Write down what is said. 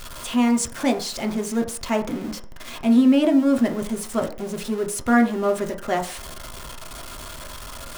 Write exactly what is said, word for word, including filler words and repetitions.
His hands clenched and his lips tightened, and he made a movement with his foot as if he would spurn him over the cliff.